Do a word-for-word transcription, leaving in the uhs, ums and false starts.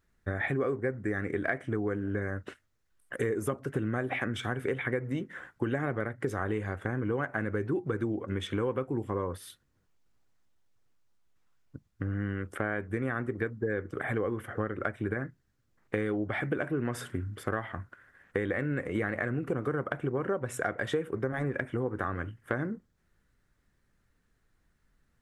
آه، حلو قوي بجد، يعني الاكل وال آه، ظبطة الملح، مش عارف ايه الحاجات دي كلها انا بركز عليها، فاهم؟ اللي هو انا بدوق بدوق، مش اللي هو باكل وخلاص. مم، فالدنيا عندي بجد بتبقى حلوه قوي في حوار الاكل ده. آه، وبحب الاكل المصري بصراحه. آه، لان يعني انا ممكن اجرب اكل بره بس ابقى شايف قدام عيني الاكل هو بيتعمل، فاهم؟